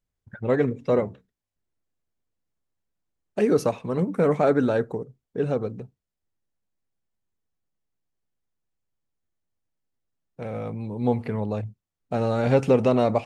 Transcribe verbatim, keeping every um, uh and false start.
كان راجل محترم. ايوه صح، ما انا ممكن اروح اقابل لعيب كوره. ايه الهبل ده؟ آه م- ممكن والله. انا هتلر ده انا